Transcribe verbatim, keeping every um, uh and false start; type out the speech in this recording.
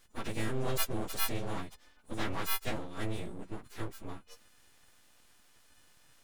I began once more to see light, although my skill, I knew, would not count for much.